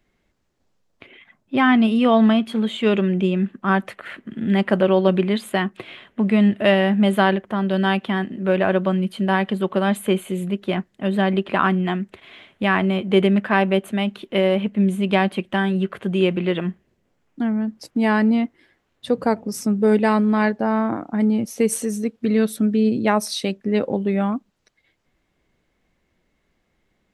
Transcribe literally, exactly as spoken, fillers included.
Yani iyi olmaya çalışıyorum diyeyim artık ne kadar olabilirse. Bugün e, mezarlıktan dönerken böyle arabanın içinde herkes o kadar sessizdi ki özellikle annem. Yani dedemi kaybetmek e, hepimizi gerçekten yıktı diyebilirim. Evet, yani çok haklısın. Böyle anlarda hani sessizlik biliyorsun bir yaz şekli oluyor.